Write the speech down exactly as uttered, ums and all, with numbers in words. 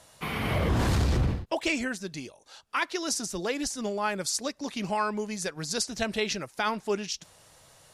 Okay, here's the deal. Oculus is the latest in the line of slick-looking horror movies that resist the temptation of found footage